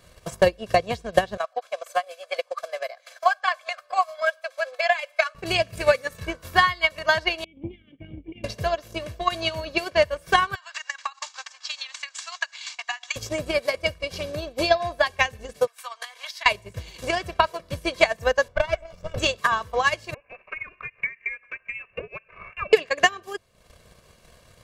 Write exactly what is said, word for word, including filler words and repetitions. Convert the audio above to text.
И, конечно, даже на кухне мы с вами видели кухонный вариант. Вот так легко вы можете подбирать комплект. Сегодня специальное предложение дня. Комплект штор «Симфония уюта». Это самая выгодная покупка в течение всех суток. Это отличная идея для тех, кто еще не делал заказ дистанционно. Решайтесь. Делайте покупки сейчас, в этот праздничный день, а оплачивайте. Юль, когда мы получим...